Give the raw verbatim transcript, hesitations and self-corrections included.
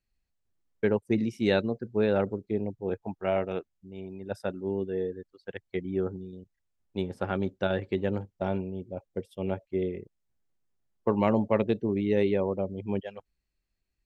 pero felicidad no te puede dar porque no puedes comprar ni, ni la salud de, de tus seres queridos, ni, ni esas amistades que ya no están, ni las personas que formaron parte de tu vida y ahora mismo ya no.